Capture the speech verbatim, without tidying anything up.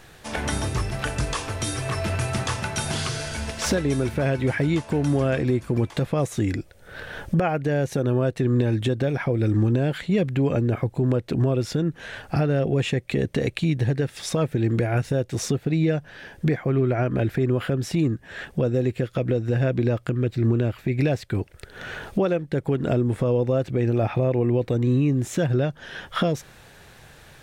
سليم الفهد يحييكم وإليكم التفاصيل. بعد سنوات من الجدل حول المناخ يبدو أن حكومة موريسون على وشك تأكيد هدف صافي الانبعاثات الصفرية بحلول عام ألفين وخمسين، وذلك قبل الذهاب إلى قمة المناخ في غلاسكو. ولم تكن المفاوضات بين الأحرار والوطنيين سهلة، خاصة